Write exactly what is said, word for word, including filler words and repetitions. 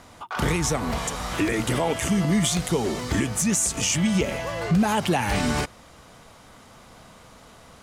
présente les Grands Crus musicaux le dix juillet. Madland.